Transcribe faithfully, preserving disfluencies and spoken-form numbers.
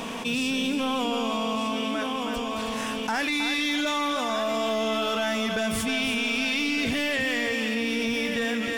علی لا ریب فیه